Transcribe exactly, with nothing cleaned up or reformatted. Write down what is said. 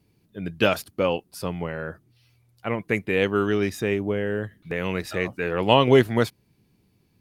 in the Dust Belt somewhere. I don't think they ever really say where. They only say oh. they're a long way from West